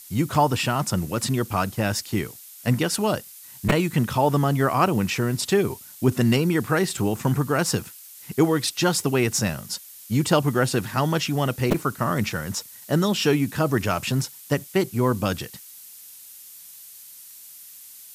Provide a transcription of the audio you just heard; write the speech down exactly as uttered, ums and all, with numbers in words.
You call the shots on what's in your podcast queue. And guess what? Now you can call them on your auto insurance too with the Name Your Price tool from Progressive. It works just the way it sounds. You tell Progressive how much you want to pay for car insurance, and they'll show you coverage options that fit your budget.